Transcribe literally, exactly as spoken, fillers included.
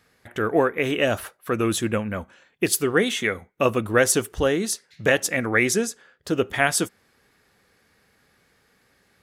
factor, or A F for those who don't know. It's the ratio of aggressive plays, bets, and raises to the passive